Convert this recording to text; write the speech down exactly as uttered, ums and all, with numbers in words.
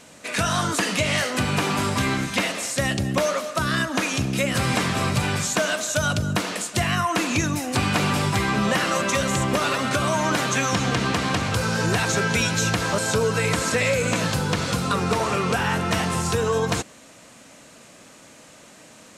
Comes again. Get set for a fine weekend. Surf's up, it's down to you. And I know just what I'm gonna do. Life's a beach, or so they say. I'm gonna ride that silver.